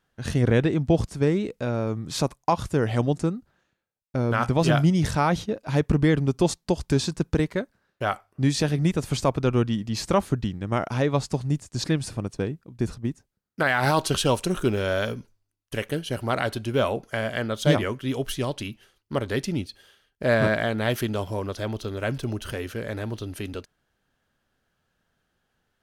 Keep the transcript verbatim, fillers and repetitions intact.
ging redden in bocht twee. Um, zat achter Hamilton. Um, nou, er was ja. een mini gaatje. Hij probeerde hem er toch, toch tussen te prikken. Ja. Nu zeg ik niet dat Verstappen daardoor die, die straf verdiende. Maar hij was toch niet de slimste van de twee op dit gebied. Nou ja, hij had zichzelf terug kunnen uh, trekken, zeg maar, uit het duel. Uh, en dat zei ja. hij ook. Die optie had hij. Maar dat deed hij niet. Uh, ja. En hij vindt dan gewoon dat Hamilton ruimte moet geven. En Hamilton vindt dat